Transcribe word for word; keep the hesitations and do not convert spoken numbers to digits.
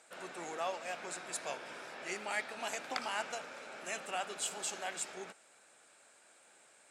A cultura rural é a coisa principal. E aí marca uma retomada na entrada dos funcionários públicos.